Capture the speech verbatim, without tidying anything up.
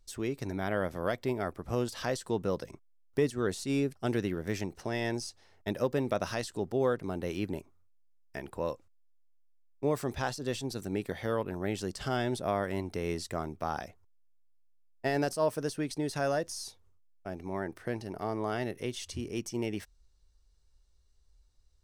this week in the matter of erecting our proposed high school building. Bids were received under the revision plans and opened by the high school board Monday evening." End quote. More from past editions of the Meeker Herald and Rangeley Times are in days gone by. And that's all for this week's news highlights. Find more in print and online at H T eighteen eighty-five.